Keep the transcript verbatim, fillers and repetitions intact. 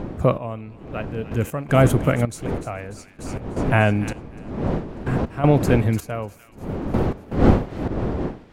put on, like the, the front guys were putting on slick tyres, and Hamilton himself